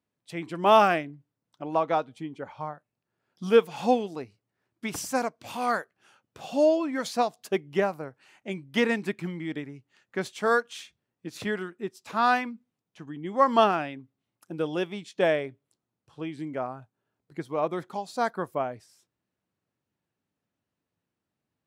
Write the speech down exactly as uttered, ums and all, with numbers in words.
Change your mind and allow God to change your heart. Live holy. Be set apart. Pull yourself together and get into community. Because church, it's here to, it's time to renew our mind and to live each day pleasing God. Because what others call sacrifice,